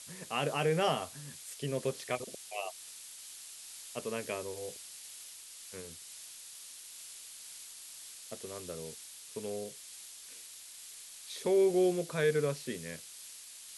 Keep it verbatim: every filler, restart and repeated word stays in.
ある、あるな。月の土地かとか、あとなんかあの、うん。あとなんだろう。その、称号も変えるらしいね。